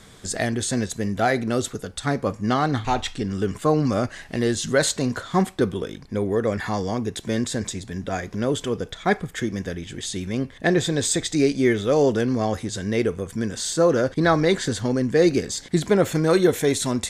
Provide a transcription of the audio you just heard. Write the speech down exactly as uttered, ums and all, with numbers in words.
Miz Anderson has been diagnosed with a type of non-Hodgkin lymphoma and is resting comfortably. No word on how long it's been since he's been diagnosed or the type of treatment that he's receiving. Anderson is sixty-eight years old, and while he's a native of Minnesota, he now makes his home in Vegas. He's been a familiar face on T V